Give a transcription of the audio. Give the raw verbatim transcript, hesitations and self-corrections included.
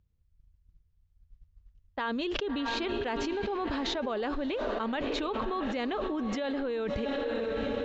তামিলকে বিশ্বের প্রাচীনতম ভাষা বলা হলে আমার চোখ মুখ যেন উজ্জ্বল হয়ে ওঠে।